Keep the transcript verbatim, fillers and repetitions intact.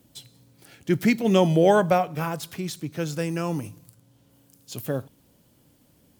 Do people know more about God's peace because they know me? It's a fair question.